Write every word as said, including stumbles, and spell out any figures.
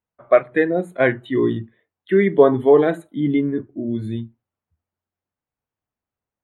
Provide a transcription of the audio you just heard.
apartenas al tiuj, kiuj bonvolas ilin uzi.